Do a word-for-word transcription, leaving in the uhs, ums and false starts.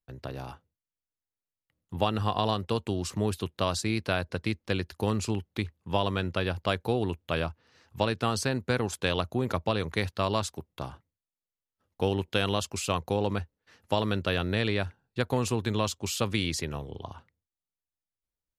Vanha alan totuus muistuttaa siitä, että tittelit konsultti, valmentaja tai kouluttaja valitaan sen perusteella, kuinka paljon kehtaa laskuttaa. Kouluttajan laskussa on kolme, valmentajan neljä ja konsultin laskussa viisi nollaa.